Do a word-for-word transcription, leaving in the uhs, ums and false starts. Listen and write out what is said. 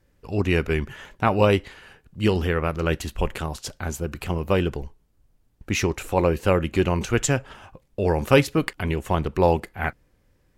Audioboom. That way, you'll hear about the latest podcasts as they become available. Be sure to follow Thoroughly Good on Twitter or on Facebook, and you'll find a blog at